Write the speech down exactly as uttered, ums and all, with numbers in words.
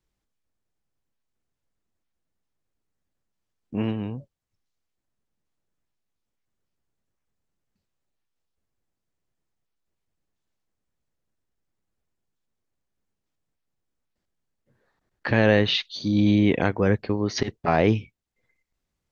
Uhum. Cara, acho que agora que eu vou ser pai,